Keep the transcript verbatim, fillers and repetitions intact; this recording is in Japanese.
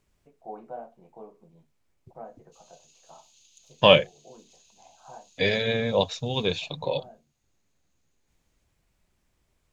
結構茨城にゴルフに来られてる方たちが結構はい。多いですね。はい。ええ、あ、そうでしたか。はい。